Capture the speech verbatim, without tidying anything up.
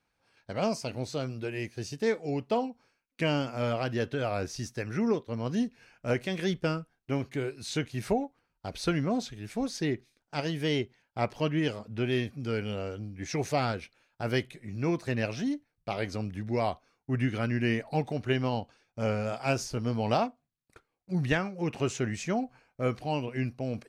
Eh bien, ça consomme de l'électricité autant qu'un euh, radiateur à système Joule, autrement dit, euh, qu'un grille-pain. Donc, euh, ce qu'il faut, absolument, ce qu'il faut, c'est arriver à produire de de, de, du chauffage avec une autre énergie, par exemple du bois ou du granulé en complément euh, à ce moment-là, ou bien, autre solution, euh, prendre une pompe